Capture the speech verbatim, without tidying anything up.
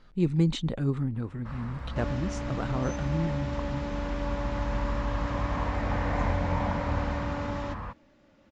You've mentioned over and over again the cleverness of our unknown queen.